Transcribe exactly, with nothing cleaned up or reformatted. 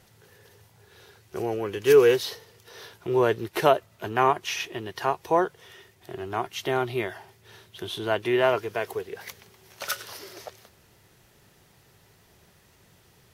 Then what I wanted to do is, I'm going to go ahead and cut a notch in the top part and a notch down here. So as soon as I do that, I'll get back with you.